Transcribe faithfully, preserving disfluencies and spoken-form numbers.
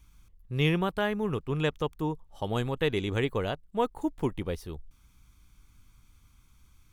নিৰ্মাতাই মোৰ নতুন লেপটপটো সময়মতে ডেলিভাৰী কৰাত মই খুব ফূৰ্তি পাইছোঁ।